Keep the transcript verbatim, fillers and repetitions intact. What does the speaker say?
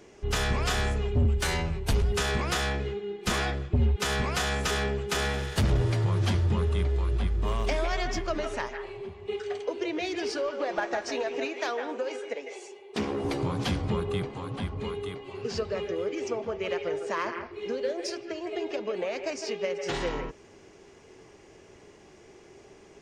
É hora de começar. O primeiro jogo é batatinha frita um, dois, três. Os jogadores vão poder avançar durante o tempo em que a boneca estiver dizendo.